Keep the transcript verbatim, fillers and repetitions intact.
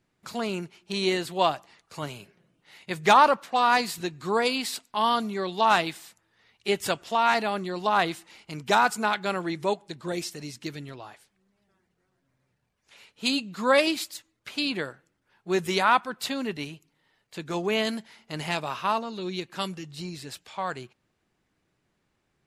clean, he is what? Clean. If God applies the grace on your life, it's applied on your life, and God's not going to revoke the grace that he's given your life. He graced Peter with the opportunity to go in and have a hallelujah, come to Jesus party.